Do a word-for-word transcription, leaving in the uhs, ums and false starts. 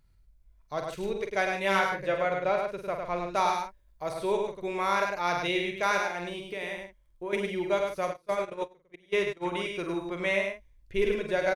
अछूत कन्याक जबरदस्त सफलता अशोक कुमार आ देविका रानीकेँ ओहि युगक सबसँ लोकप्रिय जोड़ीक रूपमे फिल्म जगत